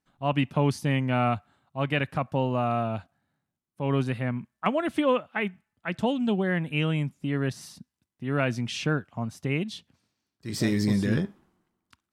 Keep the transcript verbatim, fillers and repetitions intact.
I'll be posting. Uh, I'll get a couple uh, photos of him. I wonder if he'll. I I told him to wear an Alien Theorist theorizing shirt on stage. Did you say he was going to do it?